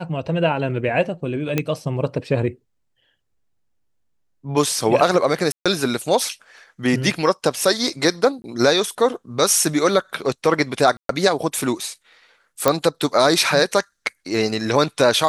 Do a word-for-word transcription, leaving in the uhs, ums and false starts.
معتمدة على مبيعاتك ولا بيبقى ليك أصلا مرتب شهري؟ بص، هو يعني. اغلب اماكن السيلز اللي في مصر مم. بيديك مرتب سيء جدا لا يذكر، بس بيقول لك التارجت بتاعك بيع وخد فلوس. فانت بتبقى عايش حياتك، يعني اللي هو انت